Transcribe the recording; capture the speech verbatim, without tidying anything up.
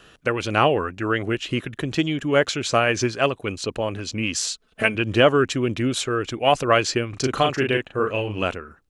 There was an hour during which he could continue to exercise his eloquence upon his niece, and endeavor to induce her to authorize him to contradict her own letter.